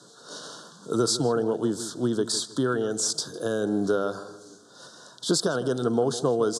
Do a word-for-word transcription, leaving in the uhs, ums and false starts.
this morning, what we've we've experienced, and uh, just kind of getting emotional as